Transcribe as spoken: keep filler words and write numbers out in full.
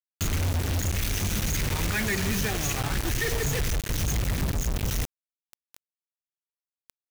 Amanda Lisa.